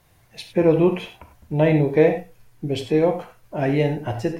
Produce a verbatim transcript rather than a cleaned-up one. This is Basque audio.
Espero dut, nahi nuke, besteok haien atzetik